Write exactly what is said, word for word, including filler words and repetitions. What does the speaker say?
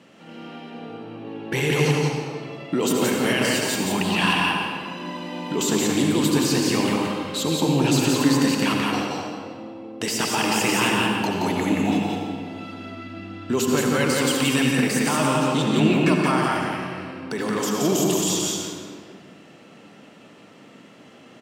Pero los perversos morirán. Los enemigos del Señor son como las flores del campo. Desaparecerán como el humo. Los perversos piden prestado y nunca pagan, pero los justos